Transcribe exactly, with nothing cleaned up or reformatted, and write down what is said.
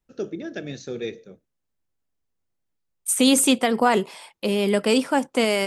tu opinión también sobre esto. Sí, sí, tal cual. Eh, lo que dijo este